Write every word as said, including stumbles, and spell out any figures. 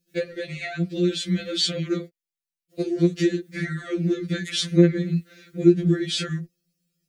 in Minneapolis, Minnesota. A look at Paralympic swimming with Racer